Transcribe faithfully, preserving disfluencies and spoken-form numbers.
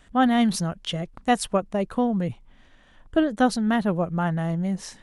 My name's not Jack, that's what they call me. But it doesn't matter what my name is.